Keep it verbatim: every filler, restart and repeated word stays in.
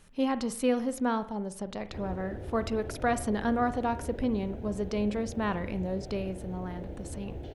He had to seal his mouth on the subject, however, for to express an unorthodox opinion was a dangerous matter in those days in the land of the saint.